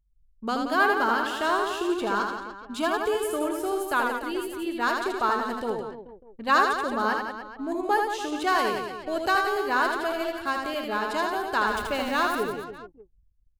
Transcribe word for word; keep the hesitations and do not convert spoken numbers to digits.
બંગાળમાં શાહ શુજા, જ્યાં તે સોળસો સાડત્રીસથી રાજ્યપાલ હતો, રાજકુમાર મુહમ્મદ શુજાએ પોતાને રાજમહેલ ખાતે રાજાનો તાજ પહેરાવ્યો.